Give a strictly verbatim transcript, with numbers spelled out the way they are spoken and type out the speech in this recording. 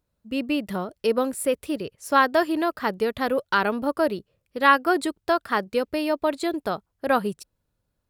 ବିବିଧ ଏବଂ ସେଥିରେ ସ୍ୱାଦହୀନ ଖାଦ୍ୟଠାରୁ ଆରମ୍ଭ କରି ରାଗଯୁକ୍ତ ଖାଦ୍ୟପେୟ ପର୍ଯ୍ୟନ୍ତ ରହିଛି ।